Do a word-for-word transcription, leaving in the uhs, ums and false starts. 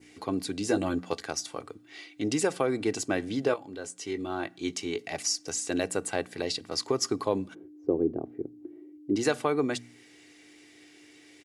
Willkommen zu dieser neuen Podcast-Folge. In dieser Folge geht es mal wieder um das Thema E T Fs. Das ist in letzter Zeit vielleicht etwas kurz gekommen. Sorry dafür. In dieser Folge möchte